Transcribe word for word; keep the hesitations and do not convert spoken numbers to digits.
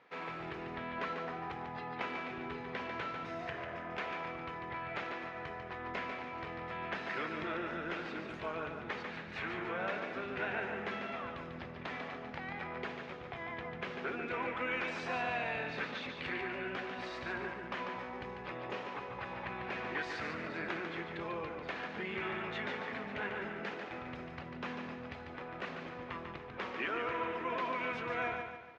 Your road is wrapped